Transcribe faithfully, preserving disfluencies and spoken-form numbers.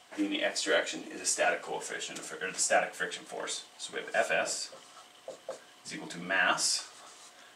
in the x direction is a static coefficient, or the static friction force. So we have Fs is equal to mass